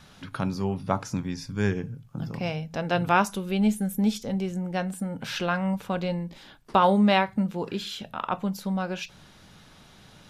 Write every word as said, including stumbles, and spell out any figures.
kann so wachsen, wie es will. Okay, so. dann, dann warst du wenigstens nicht in diesen ganzen Schlangen vor den Baumärkten, wo ich ab und zu mal gestanden